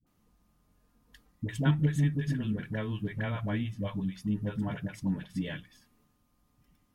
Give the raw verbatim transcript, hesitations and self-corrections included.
Están presentes en los mercados de cada país bajo distintas marcas comerciales.